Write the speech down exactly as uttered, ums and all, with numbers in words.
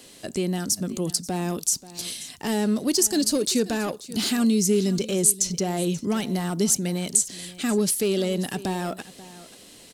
the announcement brought about. Um, we're just going to talk to you about how New Zealand is today, right now, this minute, how we're feeling about